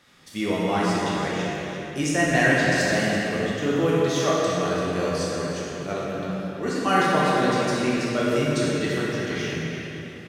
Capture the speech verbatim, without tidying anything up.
View on my situation. Is there merit in staying put to avoid disrupting my little girl's spiritual development, or is it my responsibility to lead us both into a different tradition?